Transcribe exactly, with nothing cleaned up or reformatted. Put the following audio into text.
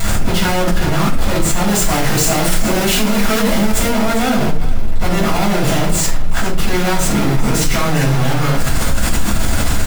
The child could not quite satisfy herself whether she had heard anything or no, but in all events, her curiosity was stronger than ever.